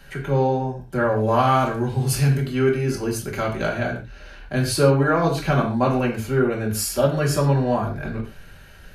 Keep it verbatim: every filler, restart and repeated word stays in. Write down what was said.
There are a lot of rules, ambiguities, at least the copy I had. And so we were all just kind of muddling through, and then suddenly someone won. And